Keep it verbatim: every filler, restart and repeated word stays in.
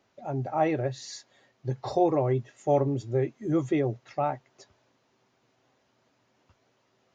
and iris, the choroid forms the uveal tract.